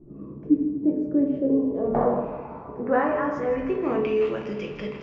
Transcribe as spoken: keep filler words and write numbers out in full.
Okay, next question. Uh, do I ask everything or do you want to take turns?